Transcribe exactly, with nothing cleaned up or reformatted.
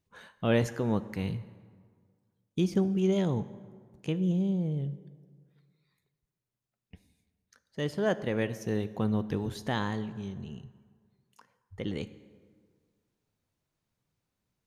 Ahora es como que hice un video, qué bien. O sea, eso de atreverse de cuando te gusta alguien y te le